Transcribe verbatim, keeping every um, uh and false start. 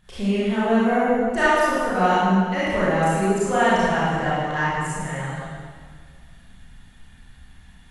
Cain, however, doubts were forgotten, and Twardowski was glad to have the devil at his command.